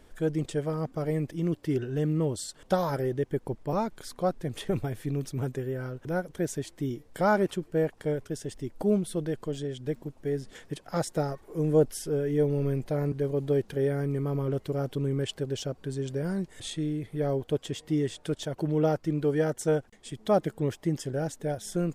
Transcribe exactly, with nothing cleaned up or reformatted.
că din ceva aparent inutil, lemnos, tare de pe copac, scoatem cel mai finuț material, dar trebuie să știi care ciupercă, trebuie să știi cum să o decojești, decupezi. Deci asta învăț eu momentan de vreo doi trei ani, m-am alăturat unui meșter de șaptezeci de ani și iau tot ce știe și tot ce a acumulat timp de o viață și toate cunoștințele astea sunt